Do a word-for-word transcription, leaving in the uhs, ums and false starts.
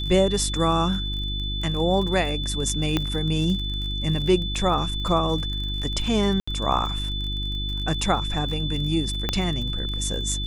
bed of straw and old rags was made for me in a big trough called the tan trough, a trough having been used for tanning purposes.